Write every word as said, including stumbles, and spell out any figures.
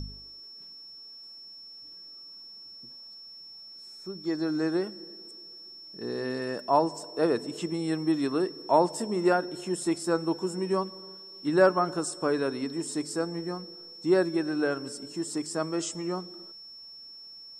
Su gelirleri e, alt, evet iki bin yirmi bir yılı altı milyar iki yüz seksen dokuz milyon, İller Bankası payları yedi yüz seksen milyon, diğer gelirlerimiz iki yüz seksen beş milyon.